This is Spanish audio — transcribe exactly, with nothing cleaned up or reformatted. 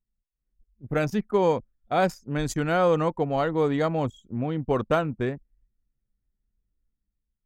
Francisco, has mencionado, ¿no? Como algo, digamos, muy importante